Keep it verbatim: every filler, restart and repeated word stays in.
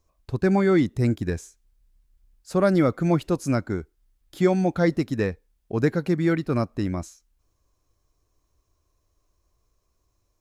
とても良い天気です。空には雲一つなく、気温も快適でお出かけ日和となっています。